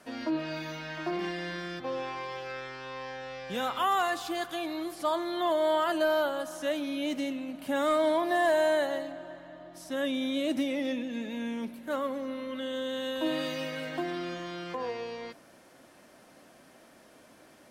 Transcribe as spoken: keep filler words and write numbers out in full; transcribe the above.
يا عاشق صلوا على سيد الكونين سيد الكونين.